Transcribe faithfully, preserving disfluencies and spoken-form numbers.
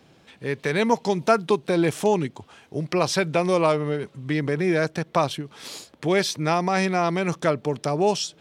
Eh, tenemos contacto telefónico. Un placer dando la bienvenida a este espacio. Pues nada más y nada menos que al portavoz